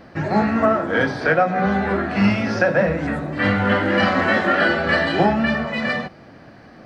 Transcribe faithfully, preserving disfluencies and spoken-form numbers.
Et c'est l'amour qui s'éveille.